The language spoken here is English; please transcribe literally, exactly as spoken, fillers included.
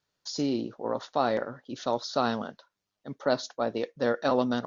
sea or a fire, he fell silent, impressed by the, their elemental